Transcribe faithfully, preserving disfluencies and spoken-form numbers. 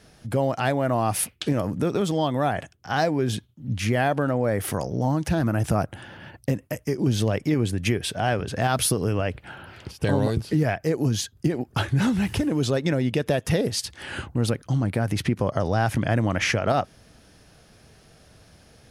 going, I went off, you know, th- there was a long ride. I was jabbering away for a long time. And I thought, and it was like, it was the juice. I was absolutely like, steroids. Oh, yeah, it was, it, no, I'm not kidding. It was like, you know, you get that taste where it's like, oh my God, these people are laughing. I didn't want to shut up.